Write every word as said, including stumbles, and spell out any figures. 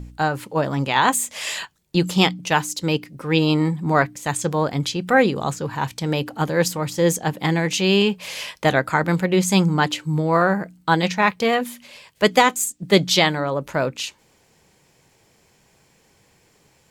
of oil and gas. You can't just make green more accessible and cheaper. You also have to make other sources of energy that are carbon producing much more unattractive. But that's the general approach.